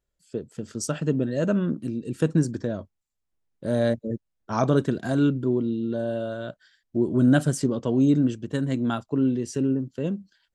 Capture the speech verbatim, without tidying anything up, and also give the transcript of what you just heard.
في في, في صحة البني آدم، ال- الفتنس بتاعه، آه، عضلة القلب وال والنفس يبقى طويل، مش بتنهج مع كل سلم، فاهم؟